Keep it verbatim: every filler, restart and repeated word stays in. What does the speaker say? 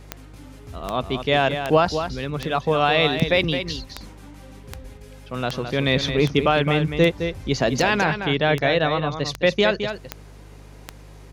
Va a piquear Quas. Veremos si la juega él. Fénix. Son las opciones principalmente. Y esa Janna que irá a caer a manos de Special.